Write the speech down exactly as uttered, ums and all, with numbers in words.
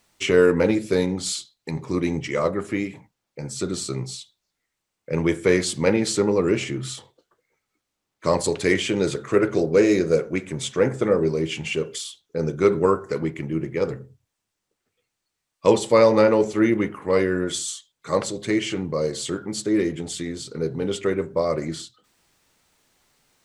share many things, including geography and citizens, and we face many similar issues. Consultation is a critical way that we can strengthen our relationships and the good work that we can do together. House File nine oh three requires consultation by certain state agencies and administrative bodies